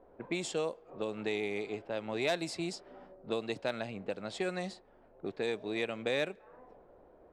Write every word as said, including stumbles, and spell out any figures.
El piso donde está hemodiálisis, donde están las internaciones, que ustedes pudieron ver.